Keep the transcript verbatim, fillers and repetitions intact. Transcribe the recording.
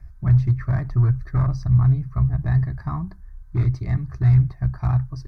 When she tried to withdraw some money from her bank account, the A T M claimed her card was